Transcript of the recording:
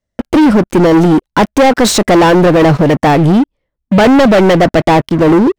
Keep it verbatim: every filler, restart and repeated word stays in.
ರಾತ್ರಿ ಹೊತ್ತಿನಲ್ಲಿ ಅತ್ಯಾಕರ್ಷಕ ಲಾಂದ್ರಗಳ ಹೊರತಾಗಿ ಬಣ್ಣ ಬಣ್ಣದ ಪಟಾಕಿಗಳು